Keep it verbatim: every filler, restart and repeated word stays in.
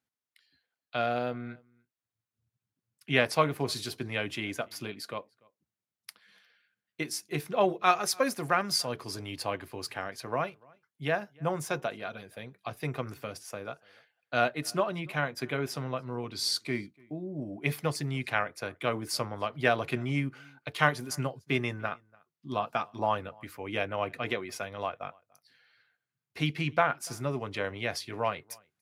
Um, yeah, Tiger Force has just been the O Gs, absolutely, Scott. It's if oh, uh, I suppose the Ram Cycle's a new Tiger Force character, right? Yeah, no one said that yet. I don't think. I think I'm the first to say that. Uh, it's not a new character. Go with someone like Marauder's Scoop. Ooh, if not a new character, go with someone like yeah, like a new a character that's not been in that like that lineup before. Yeah, no, I, I get what you're saying. I like that. P P Bats is another one, Jeremy. Yes, you're right.